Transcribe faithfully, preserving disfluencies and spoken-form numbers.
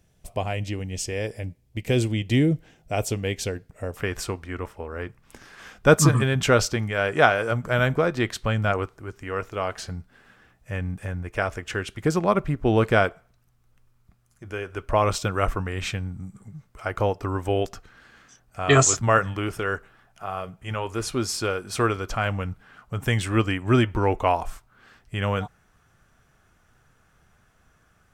behind you when you say it. And because we do, that's what makes our, our faith so beautiful, right? That's mm-hmm. an interesting, uh, yeah. I'm, and I'm glad you explained that with, with the Orthodox and, and, and the Catholic Church, because a lot of people look at the, the Protestant Reformation, I call it the revolt, uh, yes. with Martin Luther. Um, you know, this was uh, sort of the time when, when things really, really broke off, you know, and